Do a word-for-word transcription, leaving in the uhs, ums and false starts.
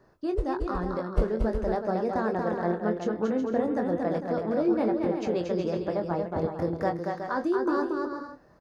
இந்த ஆண்டு குடும்பத்துல வயதானவர்கள் மற்றும் உடன் பிறந்தவர்களுக்கு உடல்நல பிரச்சனைகள் ஏற்பட வாய்ப்பு இருக்குங்க. அதே மாதிரி